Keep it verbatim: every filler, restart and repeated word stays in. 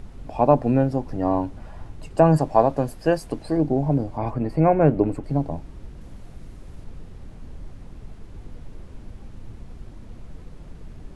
받아보면서 그냥 직장에서 받았던 스트레스도 풀고 하면, 아 근데 생각만 해도 너무 좋긴 하다.